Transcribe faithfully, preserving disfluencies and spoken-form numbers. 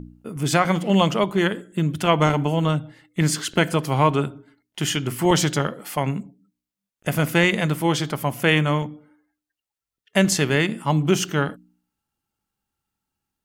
We zagen het onlangs ook weer in Betrouwbare Bronnen in het gesprek dat we hadden tussen de voorzitter van F N V en de voorzitter van V N O N C W, Han Busker.